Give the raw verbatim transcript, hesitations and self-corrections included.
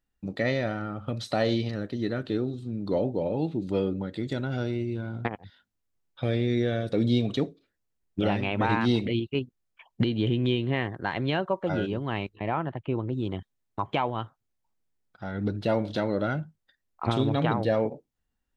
một cái ờ, homestay hay là cái gì đó kiểu gỗ gỗ vườn vườn mà kiểu cho nó hơi ờ, À, hơi ờ, tự nhiên một chút. vậy là Đấy, ngày về thiên ba nhiên. đi cái đi về thiên nhiên ha, là em nhớ có cái Ờ, gì ở ngoài ngoài đó người ta kêu bằng cái gì nè, Mộc Châu hả? ờ, Bình Châu, Bình Châu rồi đó. Ờ, Xuống Mộc nóng Bình Châu. Châu.